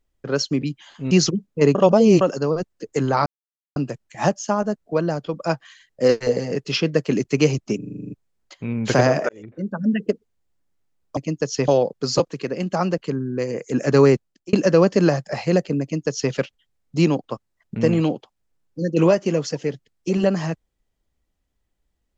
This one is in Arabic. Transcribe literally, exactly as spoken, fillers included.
الرسمي بيه مم. في ظروف خارجيه بره بقى الادوات اللي عندك هتساعدك ولا هتبقى آه، تشدك الاتجاه التاني. مم. ده كلام جميل. فانت عندك انك انت تسافر، اه بالظبط كده، انت عندك ال- الادوات. ايه الادوات اللي هتأهلك انك انت تسافر؟ دي نقطة. تاني مم. نقطة، انا دلوقتي لو سافرت ايه اللي انا